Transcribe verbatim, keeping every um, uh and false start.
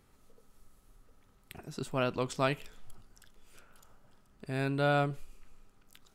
This is what it looks like. And um,